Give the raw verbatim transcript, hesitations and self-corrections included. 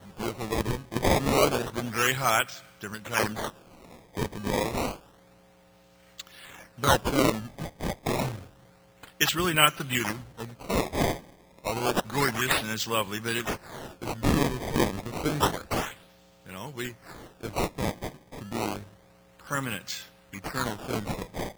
It's been very hot, different times. But um, it's really not the beauty, although it's gorgeous and it's lovely, but it's, it's you know, we, it's permanent, eternal thing.